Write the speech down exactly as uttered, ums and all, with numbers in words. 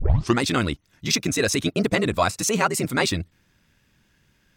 Information only. You should consider seeking independent advice to see how this information